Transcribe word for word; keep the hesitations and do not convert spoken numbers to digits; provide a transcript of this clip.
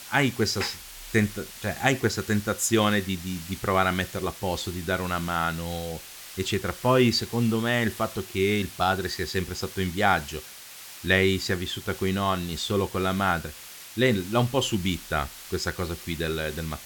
hai questa, tenta- cioè, hai questa tentazione di, di, di provare a metterla a posto, di dare una mano, eccetera. Poi secondo me il fatto che il padre sia sempre stato in viaggio, lei sia vissuta coi nonni, solo con la madre, lei l'ha un po' subita questa cosa qui del, del matrimonio.